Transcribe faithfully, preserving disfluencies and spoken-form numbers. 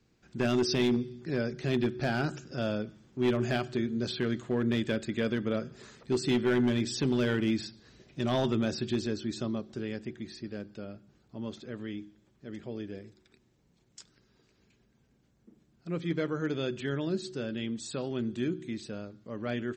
down the same uh, kind of path. Uh, we don't have to necessarily coordinate that together, but uh, you'll see very many similarities in all of the messages as we sum up today. I think we see that uh, almost every every holy day. I don't know if you've ever heard of a journalist uh, named Selwyn Duke. He's a, a writer